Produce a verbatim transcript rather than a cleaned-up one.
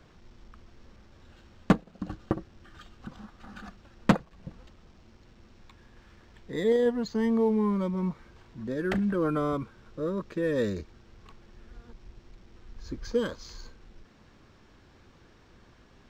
Every single one of them deader than doorknob. Okay. Success.